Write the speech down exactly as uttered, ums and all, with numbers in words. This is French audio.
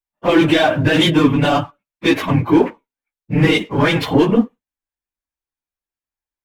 Olga Davidovna Petrenko, née Weintraub,